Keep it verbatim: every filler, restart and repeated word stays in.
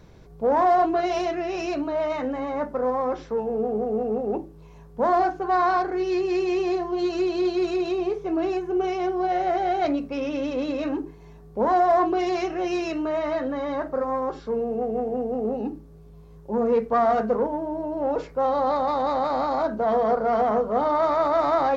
Помири мене, прошу, посварились ми з миленьким, помири мене, прошу. Ой, подружка дорога,